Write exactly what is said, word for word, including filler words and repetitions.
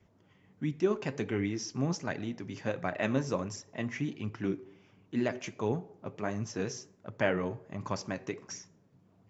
Retail categories most likely to be hurt by Amazon's entry include electrical appliances apparel and cosmetics